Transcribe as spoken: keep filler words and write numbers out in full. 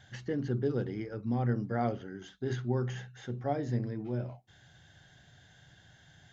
extensibility of modern browsers, this works surprisingly well.